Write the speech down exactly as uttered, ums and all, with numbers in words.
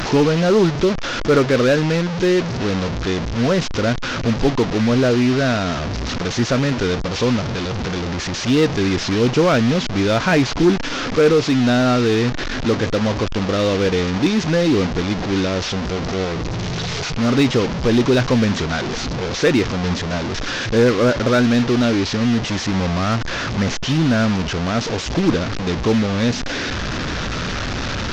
joven adulto, pero que realmente, bueno, te muestra un poco cómo es la vida precisamente de personas de los, entre los diecisiete, dieciocho años, vida high school, pero sin nada de lo que estamos acostumbrados a ver en Disney o en películas un poco, mejor dicho, películas convencionales o series convencionales. Es realmente una visión muchísimo más mezquina, mucho más oscura de cómo es